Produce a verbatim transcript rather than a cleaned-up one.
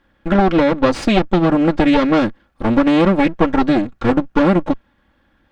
பெங்களூர்ல பஸ் எப்போ வரும்னு தெரியாம ரொம்ப நேரம் வெயிட் பண்றது கடுப்பா இருக்கும்.